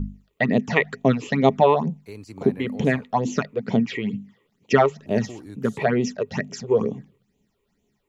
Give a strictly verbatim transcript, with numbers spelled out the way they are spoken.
An attack on Singapore could be planned outside the country, just as the Paris attacks were.